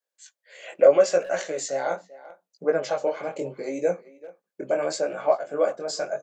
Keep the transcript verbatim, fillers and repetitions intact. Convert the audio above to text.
لو مثلًا آخر ساعة وأنا مش عارف أروح أماكن بعيدة، يبقى أنا مثلًا هاوقّف الوقت مثلًا